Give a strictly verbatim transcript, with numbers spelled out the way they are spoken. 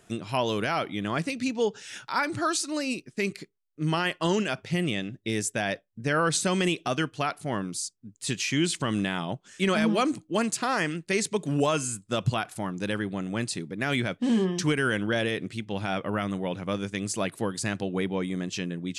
hollowed out. You know, I think people, I'm personally think my own opinion is that there are so many other platforms to choose from now. You know, mm. at one one time, Facebook was the platform that everyone went to. But now you have mm. Twitter and Reddit, and people have around the world have other things like, for example, Weibo you mentioned and WeChat